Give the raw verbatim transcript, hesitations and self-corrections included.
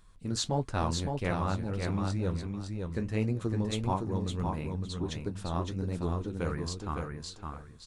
In a small town near Kerman there is a museum containing for the most part Roman remains which have been found in the neighborhood at various times.